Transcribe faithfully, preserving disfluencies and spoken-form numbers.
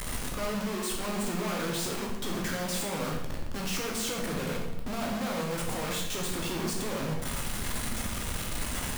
Carl Lewis one of the wires that hooked to the transformer and short-circuited it, not knowing, of course, just what he was doing.